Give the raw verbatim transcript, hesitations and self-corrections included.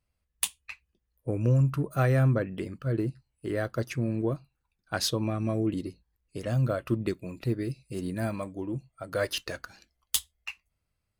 Omuntu ayambadde empale eya kacungwa asoma amawulire era ng'atudde ku ntebe erina amagulu aga kitaka.